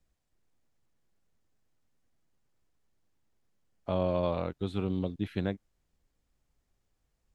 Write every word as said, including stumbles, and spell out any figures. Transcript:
آه جزر المالديف هناك.